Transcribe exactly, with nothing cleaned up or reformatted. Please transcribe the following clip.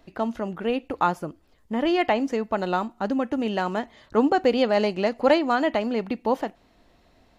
become from great to awesome. நிறைய time save பண்ணலாம். அது மட்டும் இல்லாமல் ரொம்ப பெரிய வேலைகளை குறைவான டைமில் எப்படி பர்ஃபெக்ட்